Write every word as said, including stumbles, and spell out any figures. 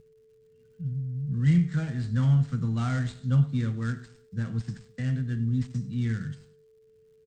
Rimka is known for the large Nokia works that was expanded in recent years.